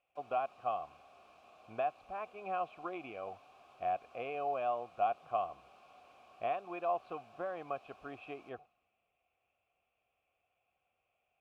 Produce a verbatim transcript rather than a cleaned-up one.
dot com. And that's Packing House Radio at A O L dot com. And we'd also very much appreciate your